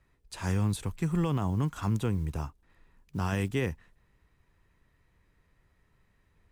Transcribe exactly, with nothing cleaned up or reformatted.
자연스럽게 흘러나오는 감정입니다. 나에게